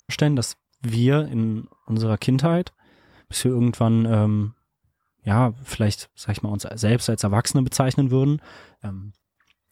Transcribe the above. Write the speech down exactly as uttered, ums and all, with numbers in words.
stellen, dass wir in unserer Kindheit, bis wir irgendwann, ähm, ja, vielleicht, sag ich mal, uns selbst als Erwachsene bezeichnen würden, ähm,